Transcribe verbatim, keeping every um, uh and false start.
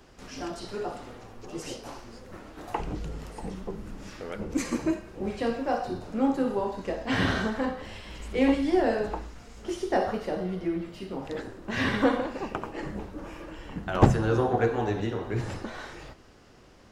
Je suis un petit peu partout. J'essaie. C'est vrai. Oui, tu es un peu partout. Nous, on te voit en tout cas. Et Olivier, euh, qu'est-ce qui t'a appris de faire des vidéos YouTube en fait? Alors, c'est une raison complètement débile en plus.